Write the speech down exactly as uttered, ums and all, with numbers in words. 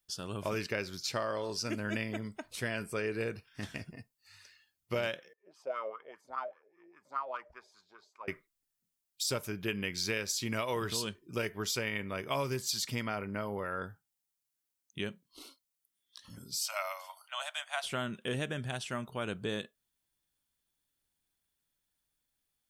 I love all these guys with Charles in their name translated. But so it's not it's not like this is just like stuff that didn't exist, you know, or totally. Like we're saying like, oh, this just came out of nowhere. Yep. So no, it had been passed around. It had been passed around quite a bit.